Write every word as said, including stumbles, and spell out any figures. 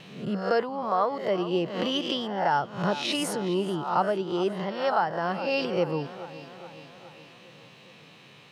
ಇಬ್ಬರೂ ಮಾವುತರಿಗೆ ಪ್ರೀತಿಯಿಂದ ಬಕ್ಷೀಸು ನೀಡಿ ಅವರಿಗೆ ಧನ್ಯವಾದ ಹೇಳಿದೆವು.